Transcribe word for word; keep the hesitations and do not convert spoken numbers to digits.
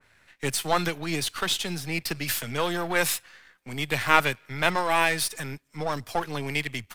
It's one that we as Christians need to be familiar with. We need to have it memorized, and more importantly, we need to be